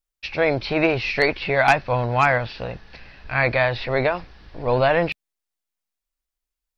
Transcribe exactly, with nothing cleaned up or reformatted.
stream T V straight to your iPhone wirelessly. Alright guys, here we go. Roll that intro.